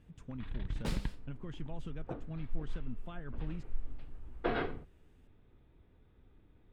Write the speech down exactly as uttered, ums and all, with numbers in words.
twenty-four seven. And of course, you've also got the twenty-four seven Fire Police.